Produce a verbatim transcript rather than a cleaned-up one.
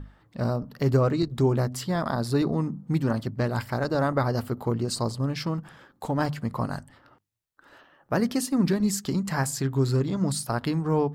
اداره دولتی هم اعضای اون میدونن که بالاخره دارن به هدف کلی سازمانشون کمک میکنن. ولی کسی اونجا نیست که این تاثیرگذاری مستقیم رو